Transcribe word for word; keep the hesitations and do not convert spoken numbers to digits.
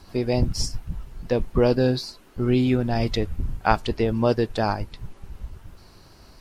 events, the brothers reunited after their mother died.